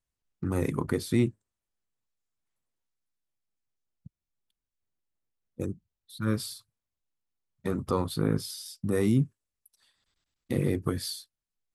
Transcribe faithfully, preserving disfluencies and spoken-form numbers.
Me dijo que sí. Entonces, entonces de ahí, eh, pues.